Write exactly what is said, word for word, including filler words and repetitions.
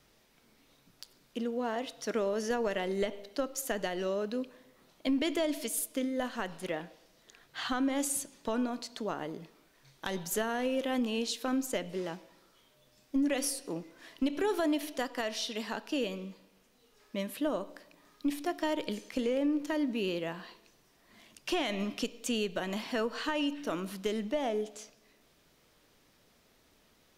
Il-wart roża wara l-laptop sa dalgħodu inbidel fi stilla ħadra, ħames ponot twal, għall-bżajra nixfa msebla. Nresqu, nipprova niftakar x'riħa kien. Minflok, niftakar il-kliem tal-bieraħ. Kemm kittieba neħew ħajthom f'dil belt.